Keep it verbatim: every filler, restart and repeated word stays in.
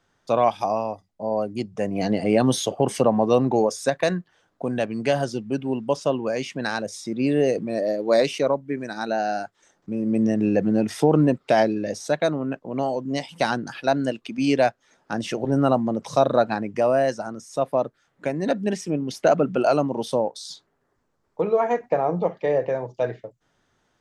صراحة اه اه جدا، يعني ايام السحور في رمضان جوه السكن كنا بنجهز البيض والبصل وعيش من على السرير، م- وعيش يا ربي من على من من ال- من الفرن بتاع السكن، ون- ونقعد نحكي عن احلامنا الكبيرة، عن شغلنا لما نتخرج، عن الجواز، عن السفر، وكأننا بنرسم المستقبل بالقلم الرصاص. كل واحد كان عنده حكاية كده مختلفة.